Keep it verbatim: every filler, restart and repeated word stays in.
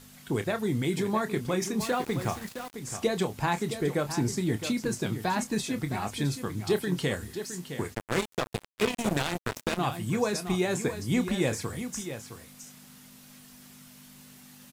with every major marketplace and shopping cart. Schedule package pickups and see your cheapest and fastest shipping options from different carriers. With rates up to eighty-nine percent off U S P S and U P S rates.